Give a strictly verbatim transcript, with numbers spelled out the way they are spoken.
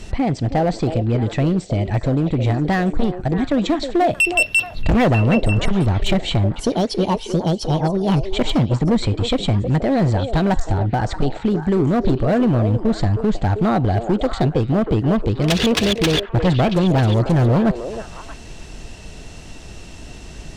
Pence, Metallo's ticket via the train instead. I told him to jump down quick, but the battery just flicked. Kamera went on, charged up Chef Shen. C H E F C H A O E N. Chef Shen is the blue city. Chef Shen, Materials up, time lapse start, bus, quick, fleet, blue, no people, early morning, cool sun, cool stuff, no bluff. We took some pig, more pig, more pig, and then click, click, click. Materials back going down, walking along.